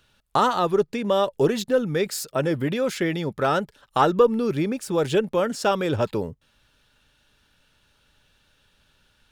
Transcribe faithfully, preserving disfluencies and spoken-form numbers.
આ આવૃત્તિમાં original mix અને video શ્રેણી ઉપરાંત આલ્બમનું રિમિક્સ વર્ઝન પણ સામેલ હતું.